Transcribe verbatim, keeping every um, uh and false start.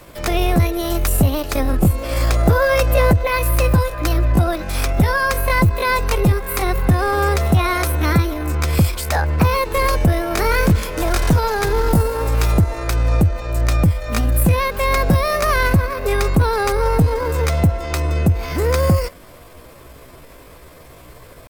Было не всерьез. Уйдет на сегодня боль, но завтра вернется вновь. Я знаю, что это была любовь. Ведь это была любовь.